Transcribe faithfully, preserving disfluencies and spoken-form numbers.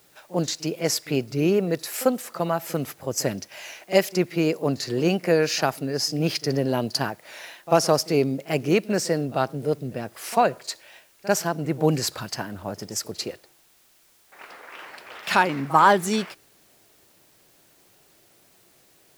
und die S P D mit fünf Komma fünf Prozent. F D P und Linke schaffen es nicht in den Landtag. Was aus dem Ergebnis in Baden-Württemberg folgt, das haben die Bundesparteien heute diskutiert. Kein Wahlsieg,